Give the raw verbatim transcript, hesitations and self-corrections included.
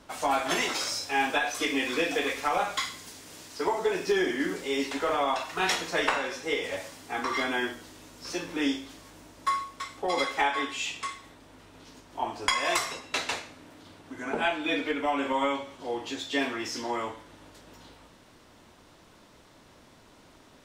five minutes, and that's given it a little bit of colour. So what we're going to do is we've got our mashed potatoes here, and we're going to simply pour the cabbage onto there. We're going to add a little bit of olive oil, or just generally some oil.